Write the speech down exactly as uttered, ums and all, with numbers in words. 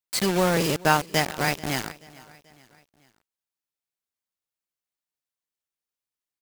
to worry about that right now.